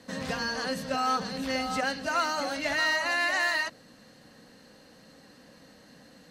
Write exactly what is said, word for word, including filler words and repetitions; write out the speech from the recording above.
قصدان جدای